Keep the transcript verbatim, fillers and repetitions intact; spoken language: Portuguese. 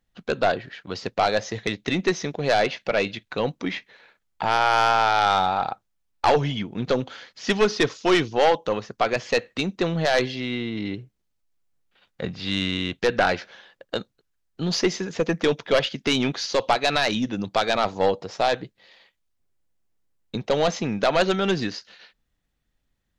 de pedágios. Você paga cerca de trinta e cinco reais para ir de Campos a... ao Rio. Então, se você for e volta, você paga setenta e um reais de, de pedágio. Eu não sei se é setenta e um, porque eu acho que tem um que só paga na ida, não paga na volta, sabe? Então, assim, dá mais ou menos isso.